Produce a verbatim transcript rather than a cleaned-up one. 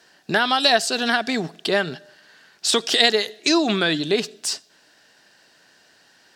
När man läser den här boken så är det omöjligt